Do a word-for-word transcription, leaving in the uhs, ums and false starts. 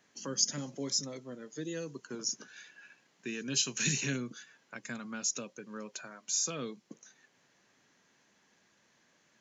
first time voicing over in a video because the initial video I kind of messed up in real time. So